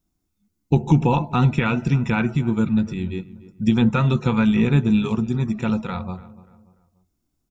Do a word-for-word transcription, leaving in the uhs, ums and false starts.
Occupò anche altri incarichi governativi, diventando cavaliere dell'Ordine di Calatrava.